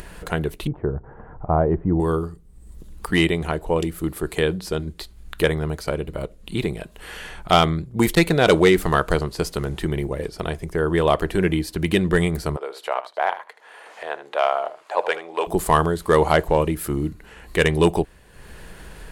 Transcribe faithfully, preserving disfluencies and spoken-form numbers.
kind of teacher. Uh, if you were creating high-quality food for kids and getting them excited about eating it. Um, we've taken that away from our present system in too many ways, and I think there are real opportunities to begin bringing some of those jobs back and uh, helping local farmers grow high-quality food, getting local